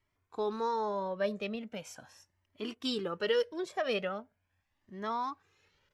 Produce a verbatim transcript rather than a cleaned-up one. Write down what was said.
como veinte mil pesos el kilo. Pero un llavero no